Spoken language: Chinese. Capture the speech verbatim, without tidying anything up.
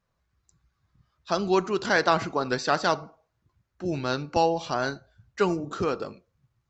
韩国驻泰大使馆的辖下部门包含政务课等。